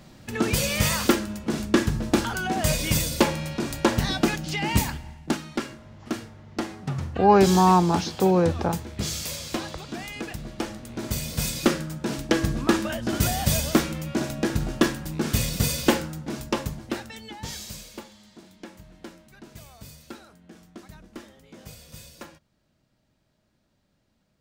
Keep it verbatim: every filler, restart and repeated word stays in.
Ой, мама, что это?